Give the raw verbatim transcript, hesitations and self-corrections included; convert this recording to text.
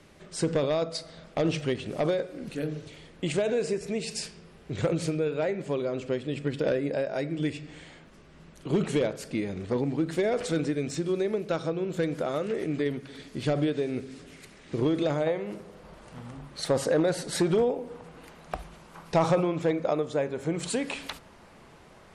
separat ansprechen. Aber okay. Ich werde es jetzt nicht ganz in der Reihenfolge ansprechen. Ich möchte eigentlich rückwärts gehen. Warum rückwärts? Wenn Sie den Siddur nehmen, Tachanun fängt an, indem ich habe hier den Rödelheim Sfas Emes Siddur. Tachanun fängt an auf Seite fünfzig.